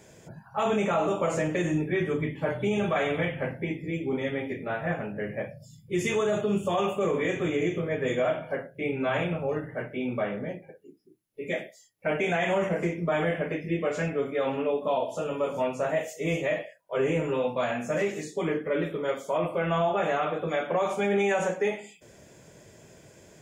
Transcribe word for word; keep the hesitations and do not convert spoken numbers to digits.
अब निकाल दो परसेंटेज इंक्रीज, जो कि थर्टीन बाई में थर्टी थ्री गुने में कितना है, हंड्रेड है। इसी को जब तुम सॉल्व करोगे तो यही तुम्हें देगा thirty nine whole thirteen by में थर्टी थ्री। ठीक है, thirty nine whole thirty by में थर्टी थ्री परसेंट, जो कि हम लोगों का ऑप्शन नंबर कौन सा है, ए है, और यही हम लोगों का आंसर है। इसको लिटरली तुम्हें सॉल्व करना होगा, यहाँ पे तुम अप्रॉक्स में भी नहीं जा सकते,